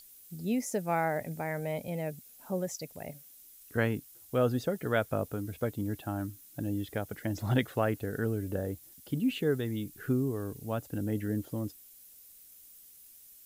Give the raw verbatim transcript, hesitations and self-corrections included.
use of our environment in a holistic way. Great. Well, as we start to wrap up and respecting your time, I know you just got off a transatlantic flight earlier today. Can you share maybe who or what's been a major influence